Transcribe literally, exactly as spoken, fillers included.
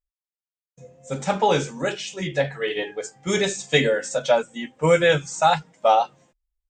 The temple is richly decorated with Buddhist figures such as the Bodhisattva